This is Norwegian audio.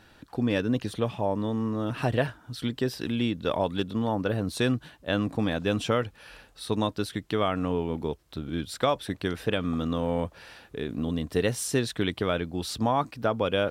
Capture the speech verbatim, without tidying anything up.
komedien ikke skulle ha noen herre. Det skulle ikke lyde, adlyde noen andre hensyn enn komedien selv. Sånn at det skulle ikke være noe godt budskap, skulle ikke fremme noe, noen interesser, skulle ikke være god smak. Det er bare